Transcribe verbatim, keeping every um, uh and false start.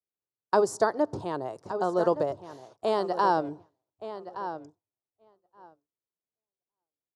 I was starting to panic a little bit. And, um, and, um,